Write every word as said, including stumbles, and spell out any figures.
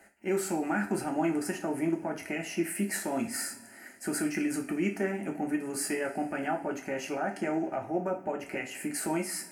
Eu sou o Marcos Ramon e você está ouvindo o podcast Ficções. Se você utiliza o Twitter, eu convido você a acompanhar o podcast lá, que é o arroba podcastficções.